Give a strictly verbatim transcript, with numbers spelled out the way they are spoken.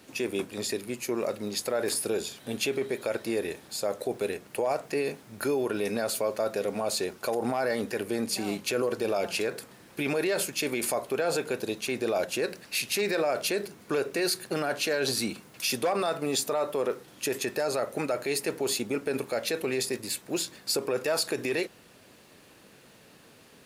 C V I, prin serviciul administrare străzi, începe pe cartiere să acopere toate găurile neasfaltate rămase ca urmare a intervenției celor de la ACET. Primăria Suceavei facturează către cei de la ACET și cei de la ACET plătesc în aceeași zi. Și doamna administrator cercetează acum dacă este posibil, pentru că ACET-ul este dispus să plătească direct